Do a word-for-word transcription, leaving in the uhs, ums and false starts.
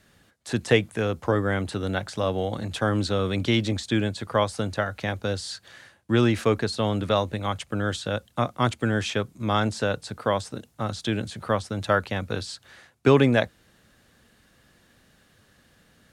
to take the program to the next level in terms of engaging students across the entire campus, really focused on developing entrepreneurship, uh, entrepreneurship mindsets across the uh, students across the entire campus, building that